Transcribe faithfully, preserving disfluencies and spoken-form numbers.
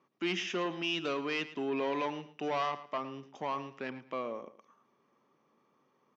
Please show me the way to Lorong Tukang Temple.